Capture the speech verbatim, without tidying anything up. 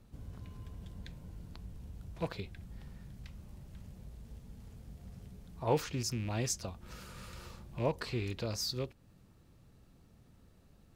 Okay. Aufschließen, Meister. Okay, das wird